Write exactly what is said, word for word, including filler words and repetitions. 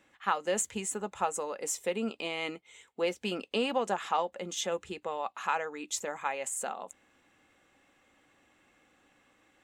how this piece of the puzzle is fitting in with being able to help and show people how to reach their highest self.